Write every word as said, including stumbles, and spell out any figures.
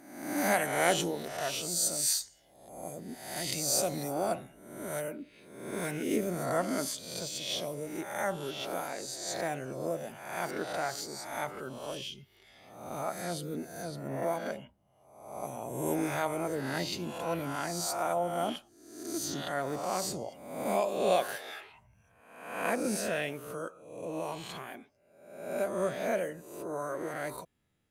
had a gradual depression since uh, nineteen seventy-one, when, when even the government statistics show that the average guy's standard of living, after taxes, after inflation, uh, has been has been dropping. Uh, will we have another nineteen twenty-nine style event? It's entirely possible. Well, look, I've been saying for a long time that we're headed for what I call